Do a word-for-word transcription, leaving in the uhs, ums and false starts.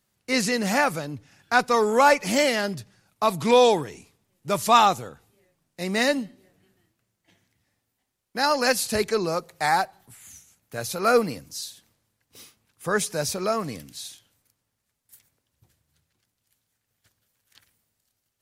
is in heaven at the right hand of glory, the Father. Amen? Now let's take a look at Thessalonians. First Thessalonians.